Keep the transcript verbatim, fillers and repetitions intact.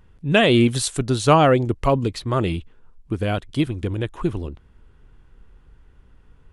Knaves for desiring the public's money without giving them an equivalent.